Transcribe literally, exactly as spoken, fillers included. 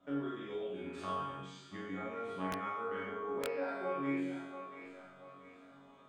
Remember the olden times, you young'uns might not remember, but way back when we